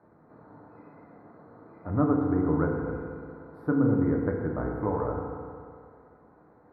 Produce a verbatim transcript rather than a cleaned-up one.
Another Tobago resident, similarly affected by flora,